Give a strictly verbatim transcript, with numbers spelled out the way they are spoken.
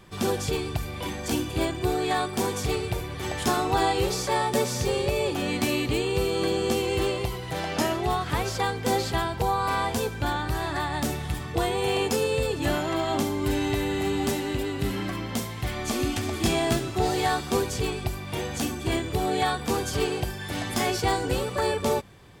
哭泣，今天不要哭泣，窗外雨下的淅沥沥，而我还像个傻瓜一般为你忧郁。今天不要哭泣，今天不要哭泣，猜想你会不